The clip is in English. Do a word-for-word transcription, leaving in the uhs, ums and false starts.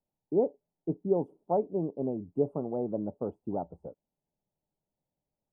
it it feels frightening in a different way than the first two episodes.